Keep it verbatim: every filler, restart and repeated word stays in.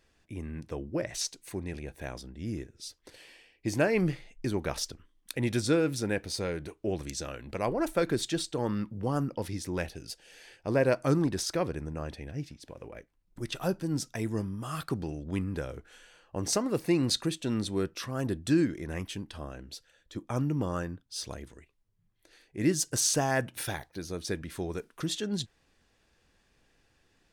in the West for nearly a thousand years. His name is Augustine, and he deserves an episode all of his own, but I want to focus just on one of his letters, a letter only discovered in the nineteen eighties, by the way, which opens a remarkable window on some of the things Christians were trying to do in ancient times to undermine slavery. It is a sad fact, as I've said before, that Christians